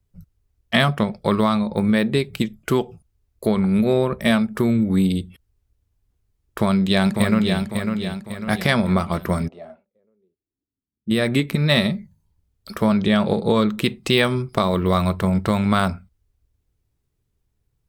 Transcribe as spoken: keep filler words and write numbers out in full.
ento olwango omedde ki tuk kun ngur en tung wi twon dyang eno dyang eno dyang akemo mako twon dyang. Ya gikne twon dyang ool ki tim pa olwango tong tong man.